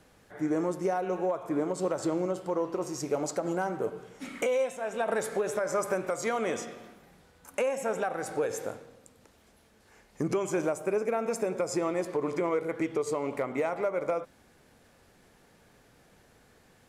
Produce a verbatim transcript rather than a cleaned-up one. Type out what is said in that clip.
Activemos diálogo, activemos oración unos por otros y sigamos caminando. Esa es la respuesta a esas tentaciones. Esa es la respuesta. Entonces, las tres grandes tentaciones, por última vez repito, son cambiar la verdad